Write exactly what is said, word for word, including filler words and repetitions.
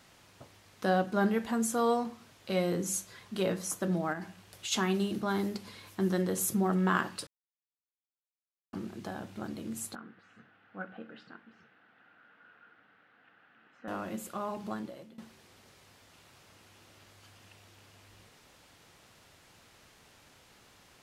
The blender pencil is gives the more shiny blend, and then this more matte um, the blending stumps or paper stumps. So it's all blended.